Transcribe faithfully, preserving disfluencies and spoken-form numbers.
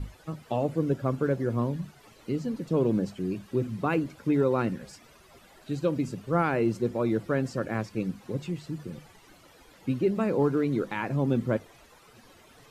all from the comfort of your home, isn't a total mystery with Bite clear aligners. Just don't be surprised if all your friends start asking, what's your secret? Begin by ordering your at-home impression